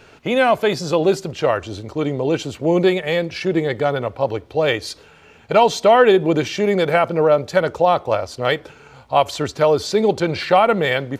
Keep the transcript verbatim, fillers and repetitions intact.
He now faces a list of charges, including malicious wounding and shooting a gun in a public place. It all started with a shooting that happened around ten o'clock last night. Officers tell us Singleton shot a man before